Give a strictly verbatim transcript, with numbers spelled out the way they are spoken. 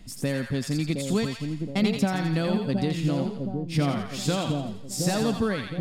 therapist, and you can switch anytime, no additional charge. So celebrate